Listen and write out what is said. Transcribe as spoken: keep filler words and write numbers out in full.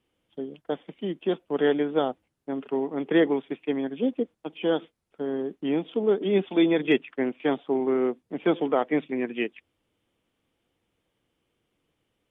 ca să fie testul realizat pentru întregul sistem energetic, această insulă, insulă energetică în sensul, în sensul dat, insulă energetică.